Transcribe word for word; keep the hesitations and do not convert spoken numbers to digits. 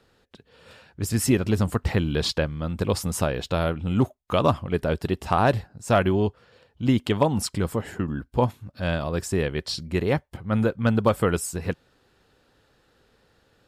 Hvis vi sier at liksom fortellerstemmen til Åsne Seierstad er lukka da, og litt autoritær, så er det jo like vanskelig å få hull på eh, Aleksejevitsj grep, men det, men det bare føles helt